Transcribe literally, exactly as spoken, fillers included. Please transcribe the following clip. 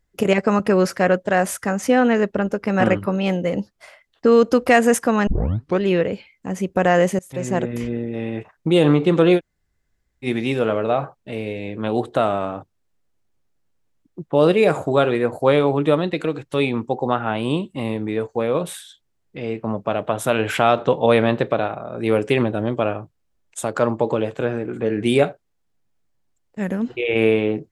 Quería como que buscar otras canciones de pronto que me Mm. recomienden. ¿Tú, tú qué haces como en tiempo libre, así para desestresarte? Eh, bien, mi tiempo libre es dividido, la verdad. Eh, me gusta, podría jugar videojuegos. Últimamente creo que estoy un poco más ahí en videojuegos, eh, como para pasar el rato, obviamente para divertirme también, para sacar un poco el estrés del, del día. Claro. Eh,